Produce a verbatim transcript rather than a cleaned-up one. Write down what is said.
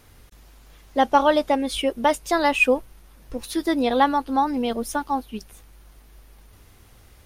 La parole est à Monsieur Bastien Lachaud, pour soutenir l'amendement numéro cinquante-huit.